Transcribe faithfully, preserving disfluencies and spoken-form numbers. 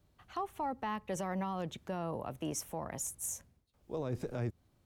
How far back does our knowledge go of these forests? Well, I, th I